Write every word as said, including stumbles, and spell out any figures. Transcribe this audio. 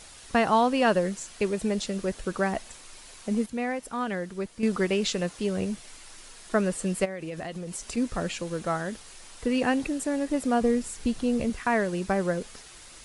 By all the others it was mentioned with regret, and his merits honored with due gradation of feeling, from the sincerity of Edmund's too partial regard, to the unconcern of his mother's speaking entirely by rote.